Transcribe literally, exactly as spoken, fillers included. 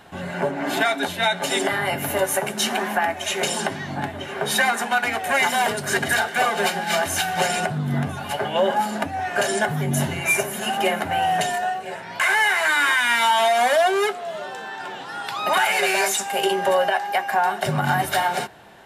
Shout to Shot King. Tonight it feels like a chicken factory. Shout out to my nigga Primo in that building. Got nothing to lose if you get me. Ow! Ladies! Board up, yaka, put my eyes down.